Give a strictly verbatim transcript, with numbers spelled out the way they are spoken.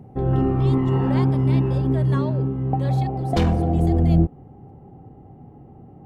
इन्ने जोरै कन्नै नेईं करलाओ। दर्शक तुसें गी सुनी सकदे न।